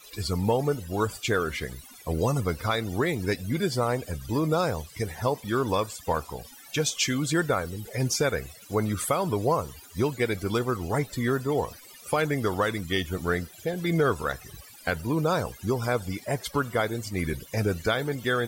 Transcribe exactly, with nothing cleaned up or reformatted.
is a moment worth cherishing. A one-of-a-kind ring that you design at Blue Nile can help your love sparkle. Just choose your diamond and setting. When you found the one, you'll get it delivered right to your door. Finding the right engagement ring can be nerve-wracking. At Blue Nile, you'll have the expert guidance needed and a diamond guarantee